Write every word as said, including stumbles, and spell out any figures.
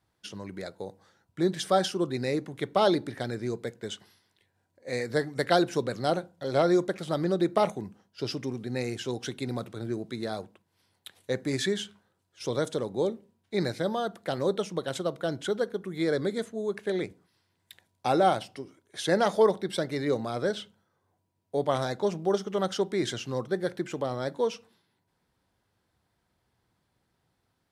στον Ολυμπιακό. Πλην της φάσης του Ροντινέη που και πάλι υπήρχαν δύο παίκτες. Ε, δεν, δεν κάλυψε ο Μπερνάρ, αλλά δύο παίκτες να μείνονται υπάρχουν στο σου του Ροντινέη στο ξεκίνημα του παιχνιδιού που πήγε out. Επίσης, στο δεύτερο γκολ είναι θέμα επικανότητας του Μπακασέτα που κάνει τσέντα και του Γερεμέγεφ που εκτελεί. Αλλά στο, σε ένα χώρο χτύπησαν και οι δύο ομάδες. Ο Παναθηναϊκός μπορούσε και τον αξιοποίησε. Στον Ορτέγκα χτύπησε ο Παναθηναϊκός.